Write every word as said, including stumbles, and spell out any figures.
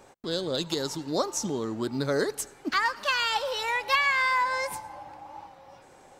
Well, I guess once more wouldn't hurt. Okay, here goes.